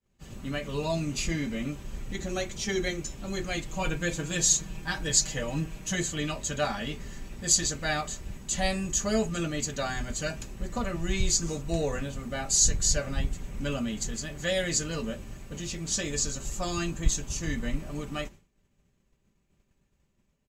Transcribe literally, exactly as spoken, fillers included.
You make long tubing. You can make tubing, and we've made quite a bit of this at this kiln, truthfully not today. This is about ten, twelve millimetre diameter with quite a reasonable bore in it of about six, seven, eight millimetres, and it varies a little bit, but as you can see this is a fine piece of tubing, and would make